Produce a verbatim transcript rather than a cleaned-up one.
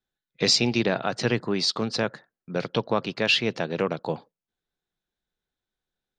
Ezin dira atzerriko hizkuntzak bertokoak ikasi eta gerorako.